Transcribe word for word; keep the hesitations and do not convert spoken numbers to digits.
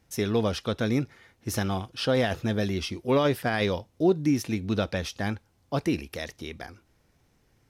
Szél Lovas Katalin, hiszen a saját nevelési olajfája ott díszlik Budapesten, a téli kertjében.